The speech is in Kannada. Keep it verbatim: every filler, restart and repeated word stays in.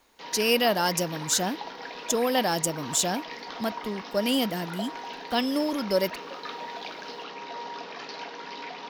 ಚೇರ ರಾಜವಂಶ, ಚೋಳ ರಾಜವಂಶ ಮತ್ತು ಕೊನೆಯದಾಗಿ ಕಣ್ಣೂರು ದೊರೆತನದ